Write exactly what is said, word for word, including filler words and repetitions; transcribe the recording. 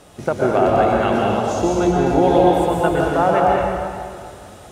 La proprietà privata in auto assume un ruolo fondamentale